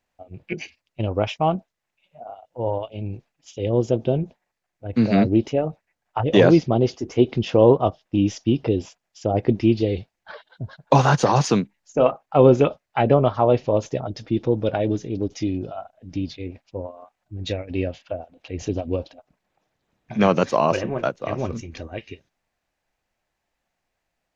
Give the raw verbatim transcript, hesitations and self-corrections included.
um, in a restaurant uh, or in sales I've done, like uh, Mm-hmm. retail, I Yes. always managed to take control of the speakers so I could D J. Oh, that's awesome. So I was, uh, I don't know how I forced it onto people, but I was able to uh, D J for a majority of uh, the places I've worked at. No, that's But awesome. everyone, That's everyone awesome. seemed to like it.